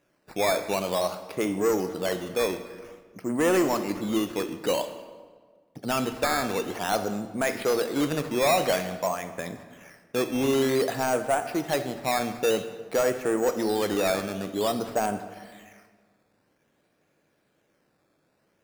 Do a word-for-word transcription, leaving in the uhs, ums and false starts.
why it's one of our key rules of A D B. We really want you to use what you've got and understand what you have, and make sure that even if you are going and buying things, that you have actually taken time to go through what you already own, and that you understand